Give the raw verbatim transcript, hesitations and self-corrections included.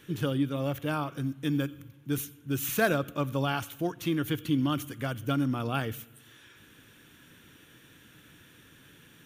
and tell you that I left out, and, and that this, this setup of the last fourteen or fifteen months that God's done in my life